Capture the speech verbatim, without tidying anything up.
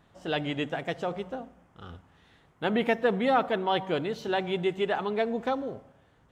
selagi dia tak kacau kita. Ha. Nabi kata biarkan mereka ni selagi dia tidak mengganggu kamu.